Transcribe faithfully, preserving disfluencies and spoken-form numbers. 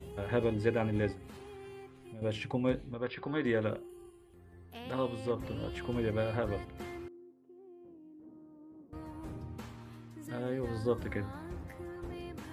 هبل زيادة عن اللازم. ما بقتش كومي... ما بقتش كوميديا، لا ده بالظبط، ما بقتش كوميديا بقى هبل. ايوه بالظبط كده.